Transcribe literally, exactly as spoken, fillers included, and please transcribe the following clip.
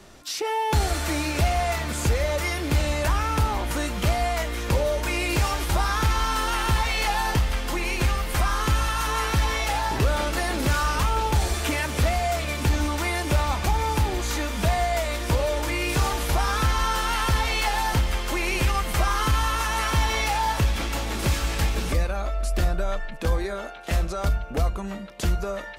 Champion, setting it off again. Oh, we on fire, we on fire. Running our campaign, doing the whole shebang. Oh, we on fire, we on fire. Get up, stand up, throw your hands up. Welcome to the